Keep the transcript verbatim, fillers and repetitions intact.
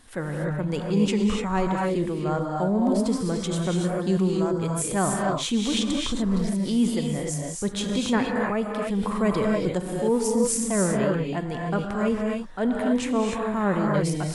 suffering from the injured pride of feudal love almost as much as from the feudal love itself. She wished to put him at ease in this, but she did not quite give him credit with the full sincerity and the upright, uncontrolled heartiness of